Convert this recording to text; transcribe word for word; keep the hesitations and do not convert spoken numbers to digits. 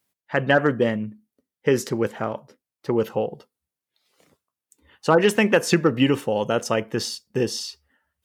had never been his to withheld, to withhold. So I just think that's super beautiful. That's like this, this